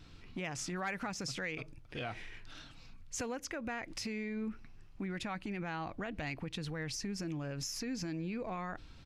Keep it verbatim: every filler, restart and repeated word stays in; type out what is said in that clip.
Yes, you're right across the street. Yeah. So let's go back to, we were talking about Red Bank, which is where Susan lives. Susan, you are